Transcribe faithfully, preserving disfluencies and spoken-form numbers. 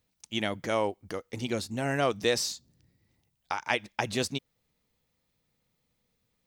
you know, go, go. And he goes, no, no, no, this, I, I, I just need.